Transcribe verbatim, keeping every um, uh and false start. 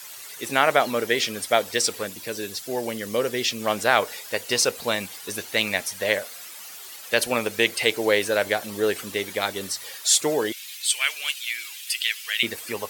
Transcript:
It's not about motivation, it's about discipline, because it is for when your motivation runs out, that discipline is the thing that's there. That's one of the big takeaways that I've gotten really from David Goggins' story. So I want you to get ready to feel the